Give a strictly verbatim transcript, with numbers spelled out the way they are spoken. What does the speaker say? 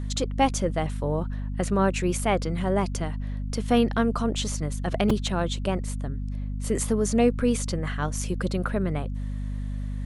It better, therefore, as Marjorie said in her letter, to feign unconsciousness of any charge against them, since there was no priest in the house who could incriminate